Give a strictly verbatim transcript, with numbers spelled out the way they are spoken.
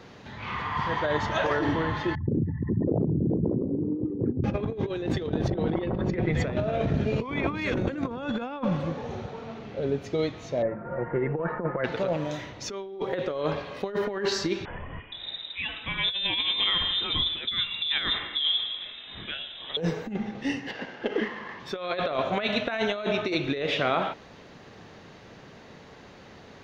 Na tayo sa four four six. Go, go, go. Let's go, let's go. Let's get inside. Uy, uy. Ano ba? Gab? Uh, let's go inside. Okay, bukas tong kwarto to. So, ito. four four six. So, ito. Kung makikita nyo, dito iglesia.